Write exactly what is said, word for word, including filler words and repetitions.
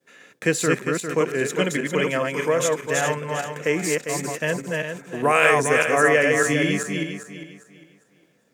Pisser, Pisser is going to be putting out Crushed Down Paste on the tenth. Rise, that's R E I Z.